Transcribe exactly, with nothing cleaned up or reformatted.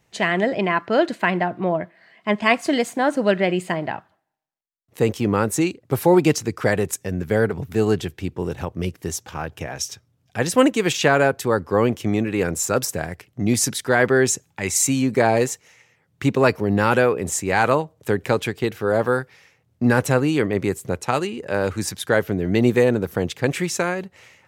channel in Apple to find out more. And thanks to listeners who've already signed up. Thank you, Mansi. Before we get to the credits and the veritable village of people that help make this podcast, I just want to give a shout out to our growing community on Substack. New subscribers, I see you guys. People like Renato in Seattle, Third Culture Kid Forever. Natalie, or maybe it's Natalie, uh, who subscribed from their minivan in the French countryside.